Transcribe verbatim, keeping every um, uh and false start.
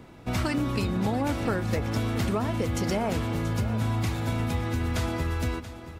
Couldn't be more perfect. Drive it today.